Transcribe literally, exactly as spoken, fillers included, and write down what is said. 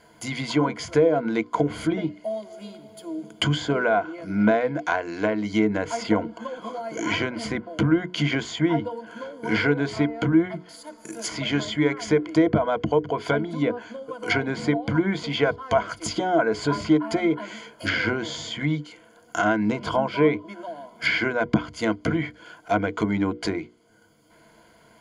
divisions externes, les conflits, tout cela mène à l'aliénation. Je ne sais plus qui je suis. Je ne sais plus si je suis accepté par ma propre famille. Je ne sais plus si j'appartiens à la société. Je suis un étranger. Je n'appartiens plus à ma communauté.